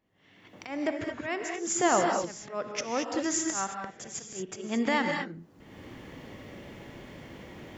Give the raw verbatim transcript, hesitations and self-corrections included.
And the programs themselves have brought joy to the staff participating in them.